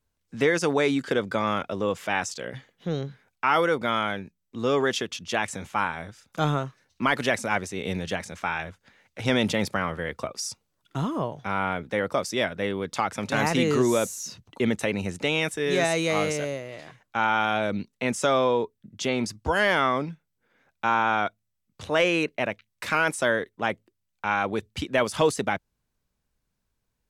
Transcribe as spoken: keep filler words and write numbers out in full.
there's a way you could have gone a little faster. Hmm. I would have gone Little Richard to Jackson five. Uh-huh. Michael Jackson, obviously, in the Jackson five. Him and James Brown were very close. Oh. Uh, they were close, yeah. They would talk sometimes. That he is... grew up imitating his dances. Yeah, yeah, yeah, yeah, yeah. Um, and so James Brown uh, played at a concert like uh, with P- that was hosted by